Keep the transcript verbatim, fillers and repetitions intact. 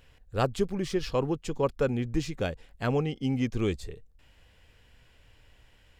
রাজ্য পুলিশের সর্বোচ্চ কর্তার নির্দেশিকায় এমনই ইঙ্গিত রয়েছে।